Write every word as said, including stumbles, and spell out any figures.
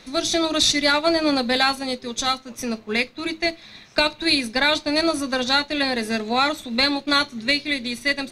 Вършено разширяване на набелязаните участъци на колекторите, както и изграждане на задържателен резервоар с обем от над две хиляди и седемстотин